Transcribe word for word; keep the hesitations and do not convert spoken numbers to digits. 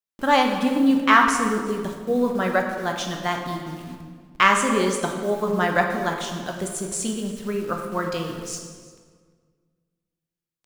But I have given you absolutely the whole of my recollection of that evening, as it is the whole of my recollection of the succeeding three or four days.